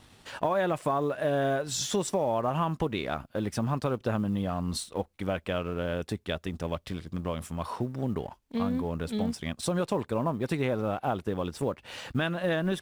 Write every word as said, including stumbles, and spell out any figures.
Ja, i alla fall eh, så svarar han på det. Liksom, han tar upp det här med nyans och verkar eh, tycka att det inte har varit tillräckligt med bra information då mm. angående sponsringen. Mm. Som jag tolkar honom. Jag tycker helt ärligt det var lite svårt. Men eh, nu